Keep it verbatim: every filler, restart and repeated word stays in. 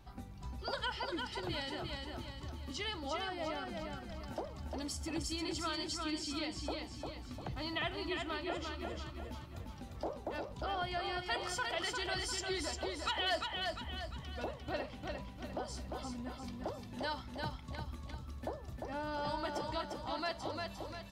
حلقة حلقة هذا جري مورايا انا مستريسيين يجمعنا مستريسيات راني نعرف يجمعنا اه يا يا فين خسرت على جلال السكينة بعد بالك بالك لا لا لا يا ومات وقات ومات ومات